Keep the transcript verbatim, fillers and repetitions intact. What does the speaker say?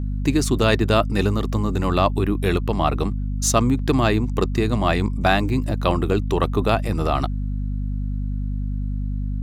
സാമ്പത്തിക സുതാര്യത നിലനിർത്തുന്നതിനുള്ള ഒരു എളുപ്പമാർഗ്ഗം സംയുക്തമായും പ്രത്യേകമായും ബാങ്കിംഗ് അക്കൗണ്ടുകൾ തുറക്കുക എന്നതാണ്.